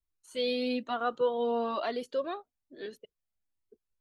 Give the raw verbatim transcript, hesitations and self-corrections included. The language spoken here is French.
C'est par rapport au- à l'estomac? Je sais.